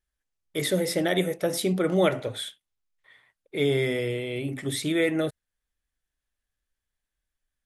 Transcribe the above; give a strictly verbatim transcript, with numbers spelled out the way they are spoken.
Esos escenarios están siempre muertos. Eh, inclusive no